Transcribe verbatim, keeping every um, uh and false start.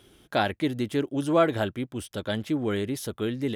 कारकिर्दीचेर उजवाड घालपी पुस्तकांची वळेरी सकयल दिल्या